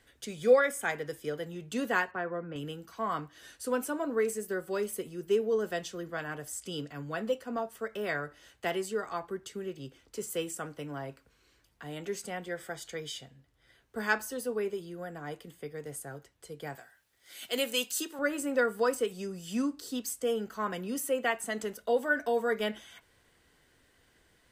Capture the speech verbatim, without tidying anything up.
to your side of the field, and you do that by remaining calm. So when someone raises their voice at you, they will eventually run out of steam. And when they come up for air, that is your opportunity to say something like, I understand your frustration. Perhaps there's a way that you and I can figure this out together. And if they keep raising their voice at you, you keep staying calm and you say that sentence over and over again.